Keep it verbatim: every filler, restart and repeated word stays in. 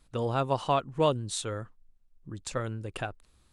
"They'll have a hot run, sir," returned the captain.